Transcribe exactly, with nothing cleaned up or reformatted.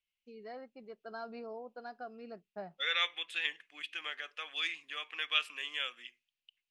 इधर कि जितना भी हो उतना कम ही लगता है। अगर आप मुझसे हिंट पूछते मैं कहता वही जो अपने पास नहीं है अभी।